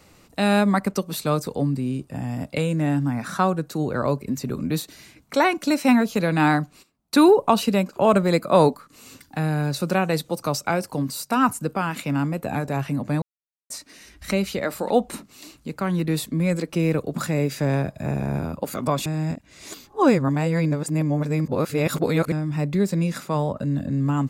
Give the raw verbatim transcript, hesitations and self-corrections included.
Uh, maar ik heb toch besloten om die uh, ene nou ja, gouden tool er ook in te doen. Dus klein cliffhangertje daarnaar toe. Als je denkt, oh, dat wil ik ook. Uh, zodra deze podcast uitkomt, staat de pagina met de uitdaging op mijn website. Geef je ervoor op. Je kan je dus meerdere keren opgeven. Uh, of was je... Oh, waarmee hier in de was neem maar neem weg. Hij duurt in ieder geval een, een maand